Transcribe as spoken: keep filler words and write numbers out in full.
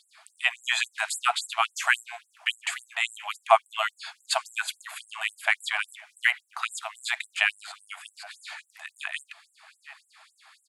and using them not just about treatment, treatment was popular, some of this frequently affects you, and you bring classical music and jazz and things.